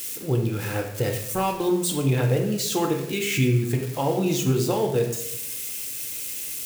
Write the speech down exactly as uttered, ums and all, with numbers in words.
When you have debt problems, when you have any sort of issue, you can always resolve it